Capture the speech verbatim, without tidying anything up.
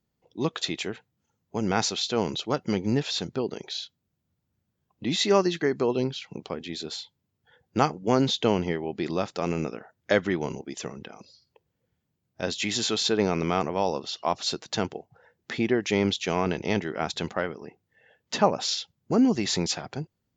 "Look, teacher, what massive stones, what magnificent buildings!" "Do you see all these great buildings?" replied Jesus. "Not one stone here will be left on another. Every one will be thrown down." As Jesus was sitting on the Mount of Olives, opposite the temple, Peter, James, John, and Andrew asked him privately, "Tell us, when will these things happen?"